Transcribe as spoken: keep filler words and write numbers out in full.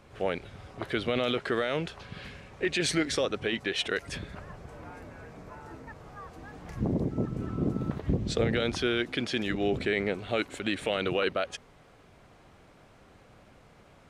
point, because when I look around, it just looks like the Peak District. So I'm going to continue walking and hopefully find a way back to